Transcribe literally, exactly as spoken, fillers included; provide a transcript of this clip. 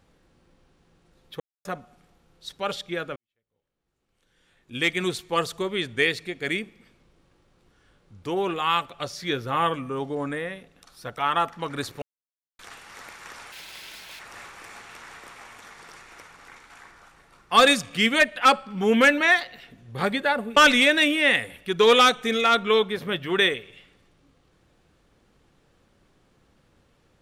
छोटा सा स्पर्श किया था, लेकिन उस स्पर्श को भी इस देश के करीब दो लाख अस्सी हजार लोगों ने सकारात्मक रिस्पॉन्स। और इस गिव इट अप मूवमेंट में भागीदार हुई। सवाल ये नहीं है कि दो लाख तीन लाख लोग इसमें जुड़े,